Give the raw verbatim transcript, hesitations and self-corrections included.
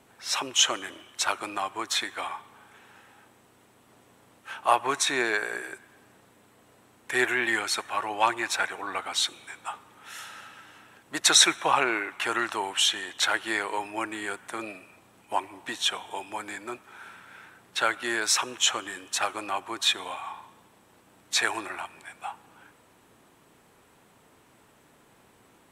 삼촌인 작은 아버지가 아버지의 대를 이어서 바로 왕의 자리에 올라갔습니다. 미처 슬퍼할 겨를도 없이 자기의 어머니였던 왕비죠. 어머니는 자기의 삼촌인 작은 아버지와 재혼을 합니다.